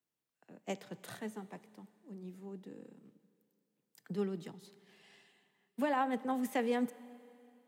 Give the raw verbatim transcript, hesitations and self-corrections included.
euh, être très impactant au niveau de, de l'audience. Voilà, maintenant vous savez un petit